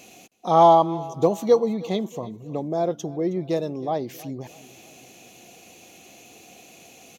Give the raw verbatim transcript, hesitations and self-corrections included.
Um, don't forget where you came from. No matter to where you get in life, you